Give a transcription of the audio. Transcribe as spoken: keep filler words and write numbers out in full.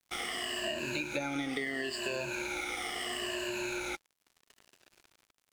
deep down in there is the